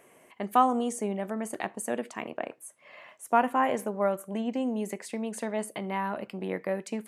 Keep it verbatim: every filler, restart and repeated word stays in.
And follow me so you never miss an episode of Tiny Bites. Spotify is the world's leading music streaming service, and now it can be your go-to